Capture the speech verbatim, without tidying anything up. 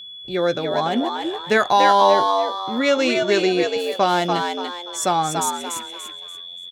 You're the, You're one. the one. They're all, They're all really, really, really fun, fun songs. songs.